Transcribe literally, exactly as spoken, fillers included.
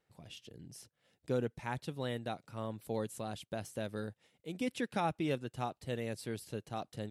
questions. Go to patchofland.com forward slash best ever and get your copy of the top ten answers to the top ten